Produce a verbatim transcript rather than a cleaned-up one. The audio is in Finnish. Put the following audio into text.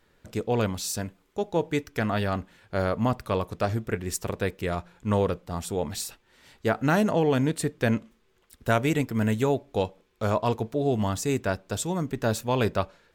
olemassa sen koko pitkän ajan ö, matkalla, kun tämä hybridistrategiaa noudatetaan Suomessa. Ja näin ollen nyt sitten tämä viidenkymmenen joukko ö, alkoi puhumaan siitä, että Suomen pitäisi valita